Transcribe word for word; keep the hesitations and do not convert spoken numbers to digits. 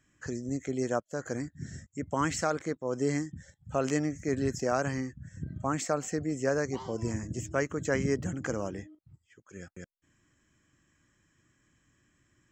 खरीदने के लिए रब्ता करें। ये पाँच साल के पौधे हैं, फल देने के लिए तैयार हैं। पाँच साल से भी ज़्यादा के पौधे हैं। जिस भाई को चाहिए डन करवा ले। शुक्रिया।